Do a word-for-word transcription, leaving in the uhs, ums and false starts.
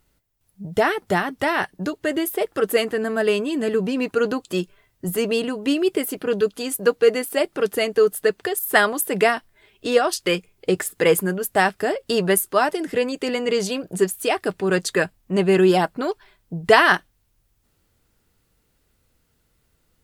Да, да, да, до петдесет процента намаление на любими продукти. Вземи любимите си продукти с до петдесет процента отстъпка само сега. И още експресна доставка и безплатен хранителен режим за всяка поръчка. Невероятно? Да!